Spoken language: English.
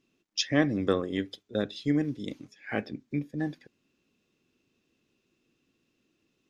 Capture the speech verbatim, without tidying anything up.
Channing believed that human beings had an infinite capacity.